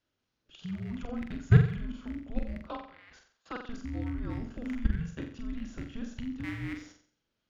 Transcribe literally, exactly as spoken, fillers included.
People join executives from global companies, such as L'Oreal, for various activities such as interviews.